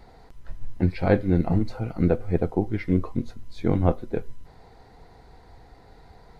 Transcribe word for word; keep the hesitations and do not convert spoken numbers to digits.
Entscheidenden Anteil an der pädagogischen Konzeption hatte der